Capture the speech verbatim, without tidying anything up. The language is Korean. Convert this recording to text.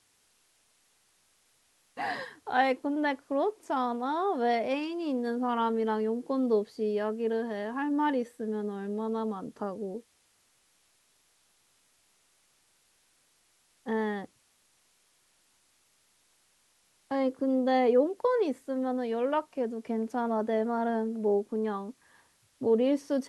아이, 근데 그렇지 않아? 왜 애인이 있는 사람이랑 용건도 없이 이야기를 해? 할 말 있으면 얼마나 많다고. 에. 아니, 근데 용건이 있으면은 연락해도 괜찮아. 내 말은 뭐 그냥 뭐 릴스